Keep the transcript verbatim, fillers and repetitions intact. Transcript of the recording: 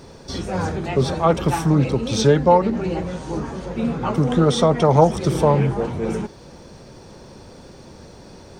Dat is uitgevloeid op de zeebodem. Toen Curaçao ter hoogte van